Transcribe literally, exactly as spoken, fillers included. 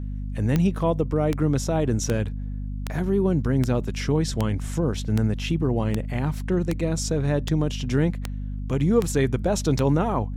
And then he called the bridegroom aside and said, "Everyone brings out the choice wine first and then the cheaper wine after the guests have had too much to drink, but you have saved the best until now.